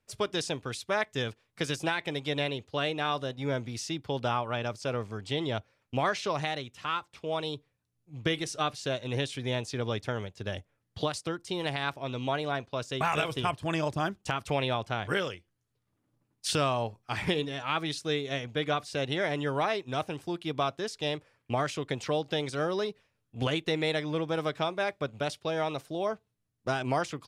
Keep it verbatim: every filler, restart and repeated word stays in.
let's put this in perspective because it's not going to get any play now that U M B C pulled out right upset of Virginia. Marshall had a top twenty biggest upset in the history of the N C double A tournament today. Plus thirteen and a half on the money line, plus eight. Wow, that was top twenty all time? Top twenty all time. Really? So, I mean, obviously a big upset here. And you're right, nothing fluky about this game. Marshall controlled things early. Late, they made a little bit of a comeback, but best player on the floor, uh, Marshall